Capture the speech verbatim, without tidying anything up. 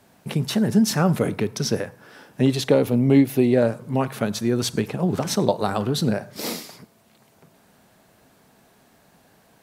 Thinking, you know, it doesn't sound very good, does it? And you just go over and move the uh, microphone to the other speaker. Oh, that's a lot louder, isn't it?